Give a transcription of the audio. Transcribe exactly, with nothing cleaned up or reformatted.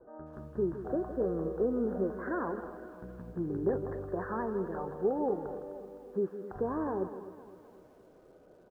He's sitting in his house. He looks behind a wall. He's scared.